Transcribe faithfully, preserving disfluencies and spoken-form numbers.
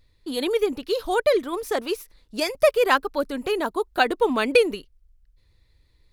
ఎనిమిదింటికి hotel room service ఎంతకీ రాకపోతుంటే నాకు కడుపు మండింది.